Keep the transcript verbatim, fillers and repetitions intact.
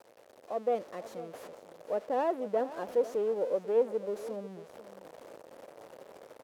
ɔbɛn akyɛnse. Wɔtaa dzi dɛm afahyɛ yi wɔ Obrezi bosom mu.